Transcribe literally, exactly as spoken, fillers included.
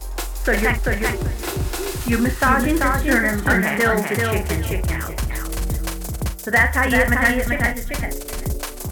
So you're, so you're, you're massaging the sternum until the chicken chicken out. So that's how you hypnotize the chicken.